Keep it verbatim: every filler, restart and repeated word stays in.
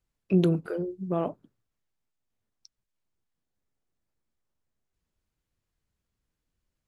Donc, euh, voilà.